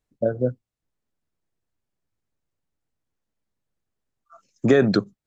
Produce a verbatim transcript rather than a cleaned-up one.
هذا جده.